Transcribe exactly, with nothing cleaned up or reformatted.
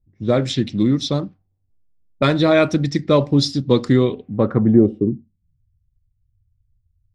güzel bir şekilde uyursan bence hayata bir tık daha pozitif bakıyor bakabiliyorsun.